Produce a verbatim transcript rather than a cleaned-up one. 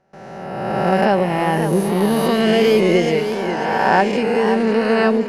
Bakalım yani. Bu nereye gidecek? Erkeklerin